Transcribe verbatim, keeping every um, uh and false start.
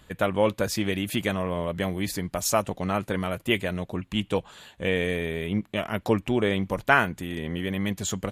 e talvolta si verificano, lo abbiamo visto in passato con altre malattie che hanno colpito eh, in, a colture importanti. Mi viene in mente soprattutto